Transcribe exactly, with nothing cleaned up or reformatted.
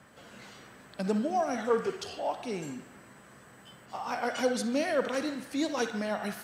And the more I heard the talking, I, I, I was mayor, but I didn't feel like mayor. I